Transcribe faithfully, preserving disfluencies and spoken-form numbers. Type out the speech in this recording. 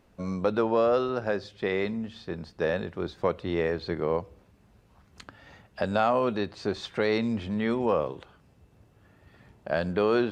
But the world has changed since then. It was forty years ago. And now it's a strange new world. And those